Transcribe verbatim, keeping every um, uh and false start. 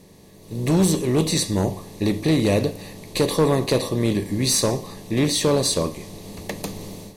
douze lotissement Les Pléiades, quatre-vingt-quatre mille huit cents L'Isle-sur-la-Sorgue